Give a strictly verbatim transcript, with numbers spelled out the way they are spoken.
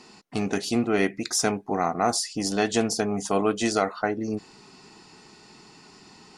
In the Hindu epics and Puranas, his legends and mythologies are highly